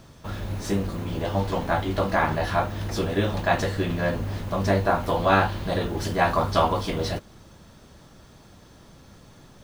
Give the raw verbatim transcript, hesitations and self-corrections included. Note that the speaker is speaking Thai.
ซึ่งคุณมีในห้องตรงตามที่ต้องการนะครับส่วนในเรื่องของการจะคืนเงินต้องแจ้งตามตรงว่าในระบุสัญญาก่อนจองก็เขียนไว้ชัด